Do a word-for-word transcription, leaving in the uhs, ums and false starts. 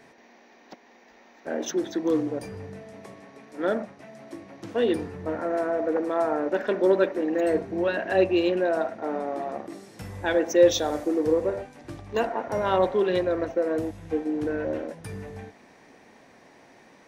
شوف تقول ده تمام. طيب انا بدل ما ادخل برودكت هناك واجي هنا اعمل سيرش على كل برودكت، لا انا على طول هنا مثلا في